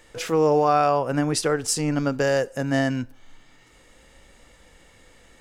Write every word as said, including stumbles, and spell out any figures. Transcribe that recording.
for a little while, and then we started seeing him a bit, and then